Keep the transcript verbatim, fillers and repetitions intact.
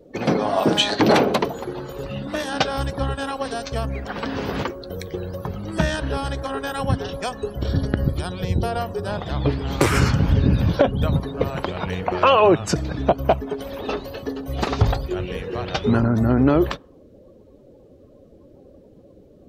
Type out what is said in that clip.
Out! No, no, no.